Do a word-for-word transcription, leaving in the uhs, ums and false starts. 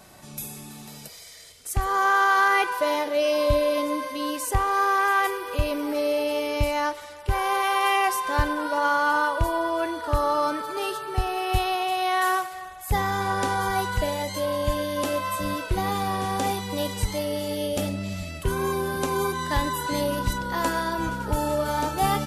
Zeit verrinnt wie Sand im Meer, gestern war und kommt nicht mehr. Zeit vergeht, sie bleibt nicht stehen, du kannst nicht am Uhrwerk